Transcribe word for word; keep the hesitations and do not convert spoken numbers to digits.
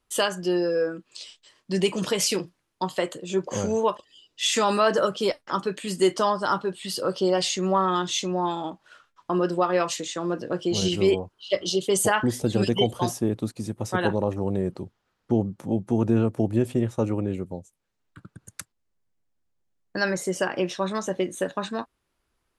sas de, de décompression, en fait. Je cours, ouais. je suis en mode, ok, un peu plus détente, un peu plus, ok, là, je suis moins, je suis moins en, en mode warrior, je, je suis en mode, ok, Ouais, j'y je vais, vois. j'ai j'ai fait En ça, plus, je c'est-à-dire me détends. décompresser tout ce qui s'est passé Voilà. pendant la journée et tout. Pour, pour, pour déjà, pour bien finir sa journée, je pense. Non, mais c'est ça. Et franchement, ça fait, ça, franchement,